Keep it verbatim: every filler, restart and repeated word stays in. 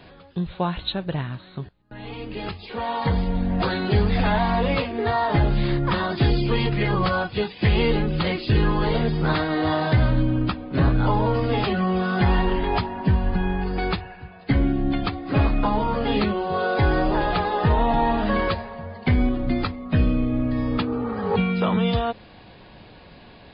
Um forte abraço.